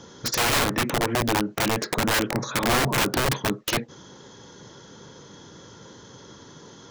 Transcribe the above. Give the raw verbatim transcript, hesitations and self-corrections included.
C'est-à-dire dépourvu de palette caudale contrairement à d'autres quais.